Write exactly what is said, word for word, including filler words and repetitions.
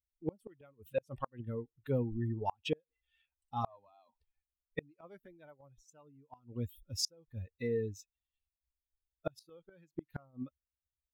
once we're done with this, I'm probably going to go, go rewatch it. Oh, wow. And the other thing that I want to sell you on with Ahsoka is Ahsoka has become